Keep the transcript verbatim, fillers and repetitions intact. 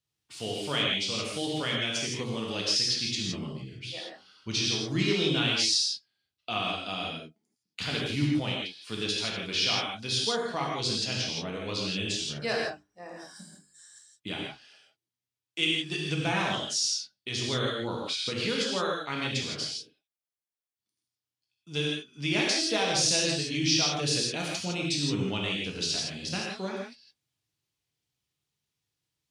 full frame. So in a full frame, that's the equivalent of like sixty-two millimeters, yeah. which is a really nice uh, uh, kind of viewpoint for this type of a shot. The square crop was intentional, right? It wasn't an Instagram. Yeah, yeah. Yeah. It, the, the balance is where it works. But here's where I'm interested. The the exit data says that you shot this at f twenty-two and one eighth of a second. Is that correct?